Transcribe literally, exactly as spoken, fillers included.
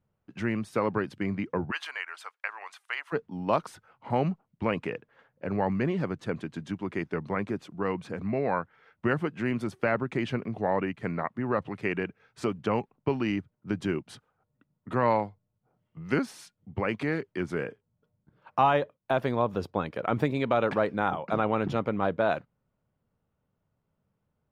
Dreams celebrates being the originators of everyone's favorite Luxe home blanket. And while many have attempted to duplicate their blankets, robes, and more, Barefoot Dreams' fabrication and quality cannot be replicated, so don't believe the dupes. Girl, this blanket is it. I effing love this blanket. I'm thinking about it right now, and I want to jump in my bed.